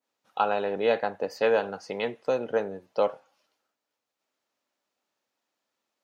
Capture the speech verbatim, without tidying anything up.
a la alegría que antecede al nacimiento del Redentor.